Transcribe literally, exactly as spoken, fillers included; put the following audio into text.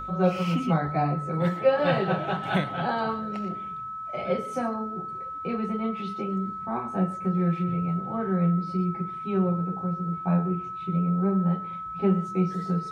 Up from the smart guy, so we're good. um, so it was an interesting process because we were shooting in order, and so you could feel over the course of the five weeks shooting in room that because the space was so